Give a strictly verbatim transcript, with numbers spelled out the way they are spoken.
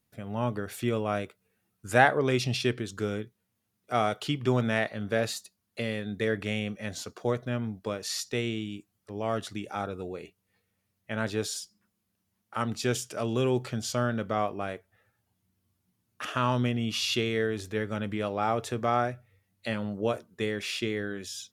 and longer feel like that relationship is good. Uh, keep doing that, invest in their game and support them, but stay largely out of the way. And I just, I'm just a little concerned about like how many shares they're going to be allowed to buy and what their shares